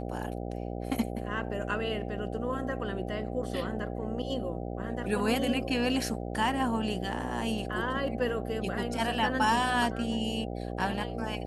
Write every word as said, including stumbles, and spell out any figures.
parte. Ah, pero a ver, pero tú no vas a andar con la mitad del curso, vas a andar conmigo, vas a andar Pero voy a tener que conmigo. verle sus caras obligadas y escuchar, Ay, pero que, y ay, no escuchar a seas la tan Patti anticipante. hablando Ay, de,